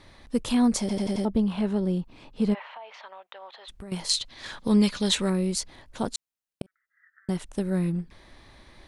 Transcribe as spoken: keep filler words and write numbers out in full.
The Countess, sobbing heavily, hid her face on her daughter's breast, while Nicholas rose, clutched her, and left the room.